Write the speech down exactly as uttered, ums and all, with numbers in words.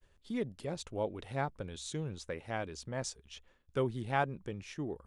He had guessed what would happen as soon as they had his message, though he hadn't been sure.